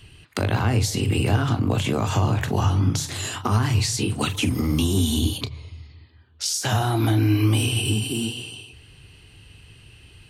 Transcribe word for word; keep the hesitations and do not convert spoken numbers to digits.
But I see beyond what your heart wants. I see what you need. Summon me.